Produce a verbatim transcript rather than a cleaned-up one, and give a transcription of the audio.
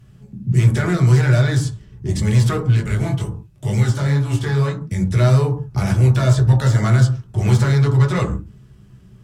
En términos muy generales, exministro, le pregunto, ¿cómo está viendo usted hoy, entrado a la Junta hace pocas semanas, cómo está viendo Ecopetrol?